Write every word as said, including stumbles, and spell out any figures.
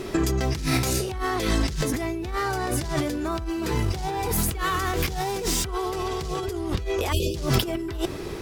Я сгоняла за вином без всякой шуру. Я в юбке